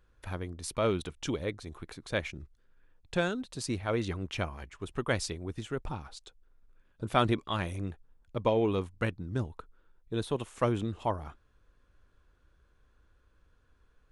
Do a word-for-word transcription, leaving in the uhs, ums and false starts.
having disposed of two eggs in quick succession, turned to see how his young charge was progressing with his repast, and found him eyeing a bowl of bread and milk in a sort of frozen horror.